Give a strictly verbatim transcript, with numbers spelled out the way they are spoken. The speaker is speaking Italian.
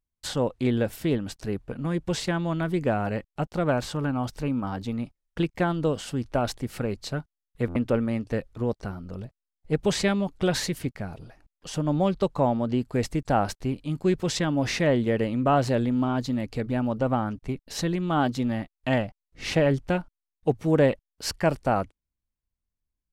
Attraverso il Filmstrip noi possiamo navigare attraverso le nostre immagini cliccando sui tasti freccia, eventualmente ruotandole, e possiamo classificarle. Sono molto comodi questi tasti in cui possiamo scegliere in base all'immagine che abbiamo davanti se l'immagine è scelta oppure scartata.